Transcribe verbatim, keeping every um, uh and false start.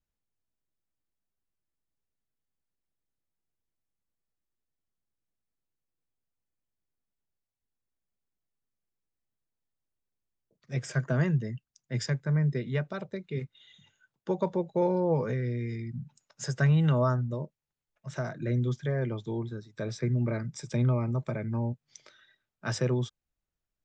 Exactamente, exactamente. Y aparte que poco a poco eh, se están innovando, o sea, la industria de los dulces y tal se, innumbran- se está innovando para no hacer uso.